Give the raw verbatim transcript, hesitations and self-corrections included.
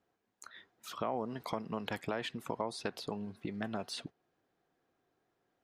Frauen konnten unter gleichen Voraussetzungen wie Männer zu